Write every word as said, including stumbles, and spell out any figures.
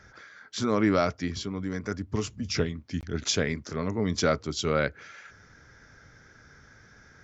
sono arrivati, sono diventati prospicenti al centro, hanno cominciato cioè